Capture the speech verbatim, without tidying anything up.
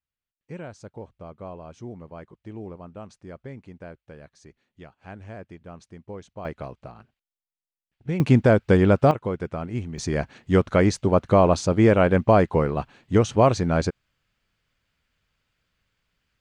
Eräässä kohtaa gaalaa Schume vaikutti luulevan Dunstia penkin täyttäjäksi, ja hän hääti Dunstin pois paikaltaan. Penkin täyttäjillä tarkoitetaan ihmisiä, jotka istuvat gaalassa vieraiden paikoilla, jos varsinaiset